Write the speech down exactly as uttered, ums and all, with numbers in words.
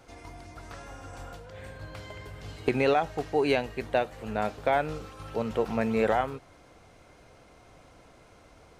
Inilah pupuk yang kita gunakan untuk menyiram